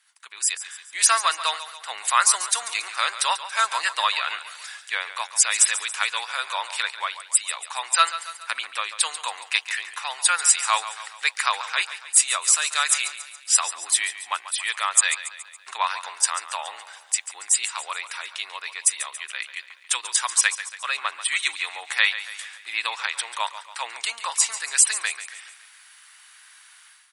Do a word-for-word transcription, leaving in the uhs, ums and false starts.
佢表示，雨傘運動同反送中影響咗香港一代人，讓國際社會睇到香港竭力為自由抗爭，喺面對中共極權擴張嘅時候，力求喺自由世界前守護住民主嘅價值。佢話喺共產黨接管之後，我哋睇見我哋嘅自由越嚟越遭到侵蝕，我哋民主遙遙無期，呢啲都係中國同英國簽訂嘅聲明。